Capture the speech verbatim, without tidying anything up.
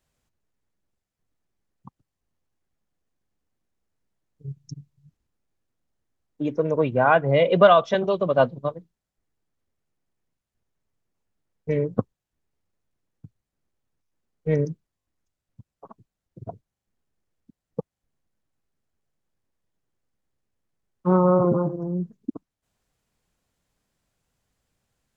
ये तो मेरे को याद है, एक बार ऑप्शन दो तो बता दूंगा मैं। हम्म। हम्म। हाँ,